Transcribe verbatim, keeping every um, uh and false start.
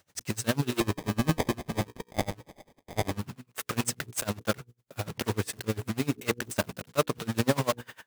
землі, в принципі, центр Другої світової війни, епіцентр. Тобто для нього